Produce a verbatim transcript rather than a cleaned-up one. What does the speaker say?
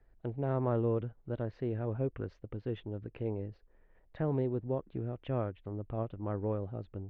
And now, my lord, that I see how hopeless the position of the king is, tell me with what you are charged on the part of my royal husband.